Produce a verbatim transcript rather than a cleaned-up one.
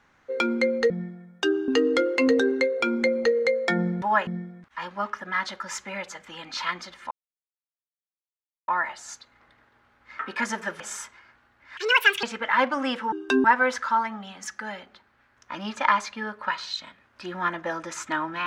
Boy, I woke the magical spirits of the enchanted forest. Because of the voice. I know it sounds crazy, but I believe whoever is calling me is good. I need to ask you a question. Do you want to build a snowman?